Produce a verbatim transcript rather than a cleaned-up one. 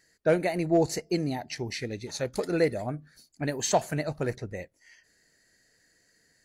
Don't get any water in the actual Shilajit. So put the lid on and it will soften it up a little bit.